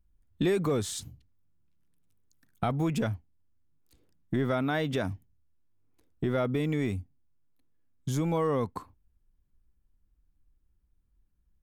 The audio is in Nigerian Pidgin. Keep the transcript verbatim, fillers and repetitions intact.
Lagos, Abuja, River Niger, River Benue, Zuma Rock.